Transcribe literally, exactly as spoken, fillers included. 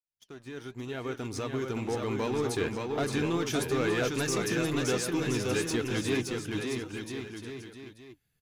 Что держит меня в этом забытом Богом болоте, одиночество и относительная недоступность для тех людей, тех людей, тех людей, людей.